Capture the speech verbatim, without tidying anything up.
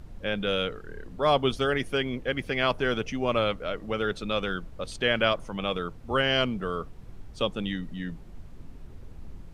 And uh, Rob, was there anything anything out there that you want to, uh, whether it's another a standout from another brand or something you you